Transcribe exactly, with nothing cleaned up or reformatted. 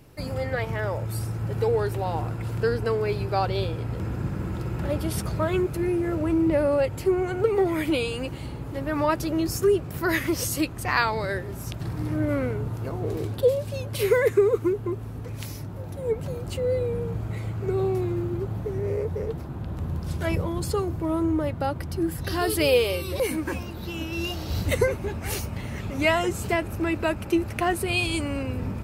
Are you in my house? The door is locked. There's no way you got in. I just climbed through your window at two in the morning and I've been watching you sleep for six hours. Hmm. No, it can't be true. It can't be true. No. I also brung my bucktooth cousin. Yes, that's my bucktooth cousin.